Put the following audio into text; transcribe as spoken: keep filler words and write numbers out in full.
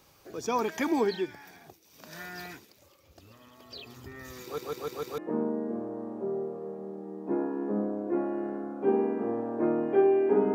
وشاوري قيموه اللي